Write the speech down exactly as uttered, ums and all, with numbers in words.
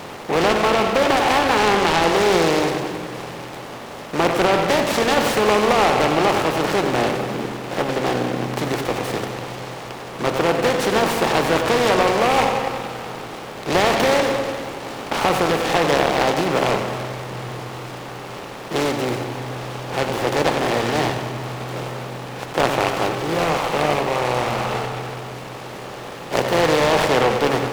ولما ربنا أنعم عليه ما ترددش نفسه لله. ده ملخص الخدمة قبل ما نبتدي في تفاصيل. ما ترددش نفسه حزقية لله، لكن حصلت حاجة عجيبة أوي. ايه دي؟ حد فاكر احنا قلناها؟ ارتفع قلبي. يا خبر، اتاري يا اخي ربنا